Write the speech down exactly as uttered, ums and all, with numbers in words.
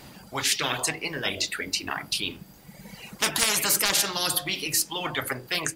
which started in late twenty nineteen. The pairs discussion last week explored different things,